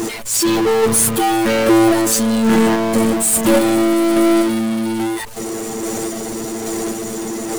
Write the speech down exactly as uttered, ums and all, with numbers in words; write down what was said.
締め付けるらしいってつけ